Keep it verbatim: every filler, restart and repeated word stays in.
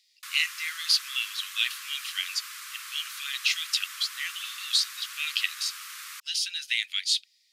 And there are some lows with lifelong friends and bona fide truth tellers near the hosts of this podcast. Listen as they invite